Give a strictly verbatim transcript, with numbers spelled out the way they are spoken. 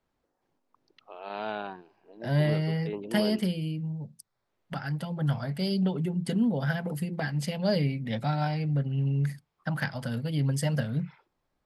À, nó Ờ, cũng là thuộc tiền giống thế mình. thì bạn cho mình hỏi cái nội dung chính của hai bộ phim bạn xem với để coi mình tham khảo thử, có gì mình xem thử.